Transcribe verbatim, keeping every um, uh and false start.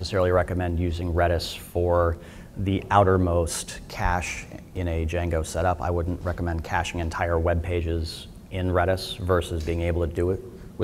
necessarily recommend using Redis for the outermost cache in a Django setup. I wouldn't recommend caching entire web pages in Redis versus being able to do it